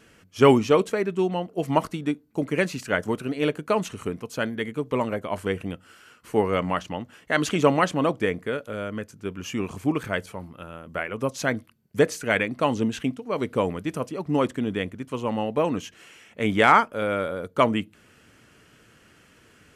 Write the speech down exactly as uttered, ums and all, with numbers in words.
sowieso tweede doelman of mag hij de concurrentiestrijd? Wordt er een eerlijke kans gegund? Dat zijn denk ik ook belangrijke afwegingen voor uh, Marsman. Ja, misschien zal Marsman ook denken, uh, met de blessuregevoeligheid van uh, Bijlo, dat zijn wedstrijden en kansen misschien toch wel weer komen. Dit had hij ook nooit kunnen denken. Dit was allemaal een bonus. En ja, uh, kan die